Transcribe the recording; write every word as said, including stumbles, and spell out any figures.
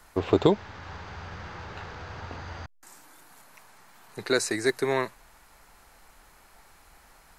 Vos photos. Donc là c'est exactement